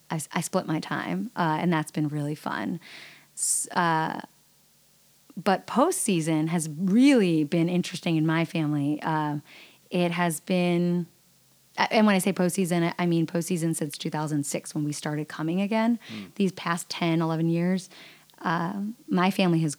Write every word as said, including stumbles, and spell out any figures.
I, I split my time, uh, and that's been really fun. Uh, but postseason has really been interesting in my family. Uh, it has been, and when I say postseason, I mean postseason since two thousand six when we started coming again. Mm. These past ten, eleven years, uh, my family has